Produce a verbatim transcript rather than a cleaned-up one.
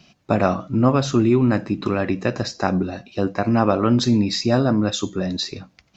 Però no va assolir una titularitat estable i alternava l'onze inicial amb la suplència.